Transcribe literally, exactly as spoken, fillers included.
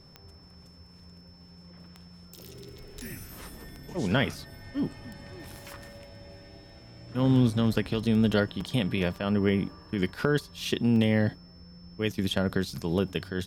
Oh, nice. Ooh. Gnomes, gnomes that killed you in the dark. You can't be. I found a way through the curse. Shit in there. Way through the shadow curse is the lit the curse